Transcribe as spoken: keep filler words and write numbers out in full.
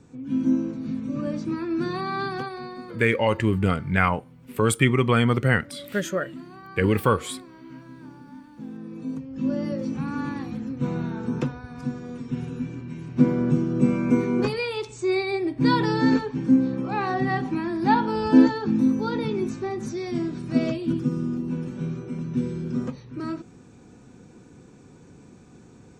They ought to have done. Now, first people to blame are the parents. For sure. They were the first.